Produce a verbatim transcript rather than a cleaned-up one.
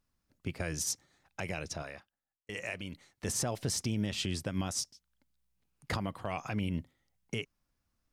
because I got to tell you, I mean, the self-esteem issues that must come across, I mean, it,